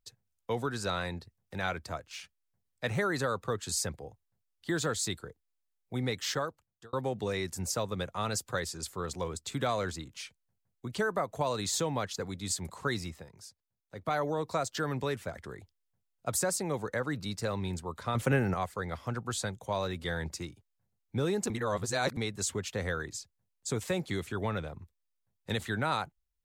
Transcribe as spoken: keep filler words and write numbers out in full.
over-designed, and out of touch. At Harry's, our approach is simple. Here's our secret. We make sharp, durable blades and sell them at honest prices for as low as two dollars each. We care about quality so much that we do some crazy things, like buy a world-class German blade factory. Obsessing over every detail means we're confident in offering a one hundred percent quality guarantee. Millions of us made the switch to Harry's, so thank you if you're one of them. And if you're not,